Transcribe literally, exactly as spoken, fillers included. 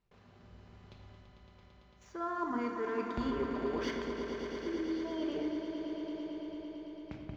Самые дорогие кошки в мире.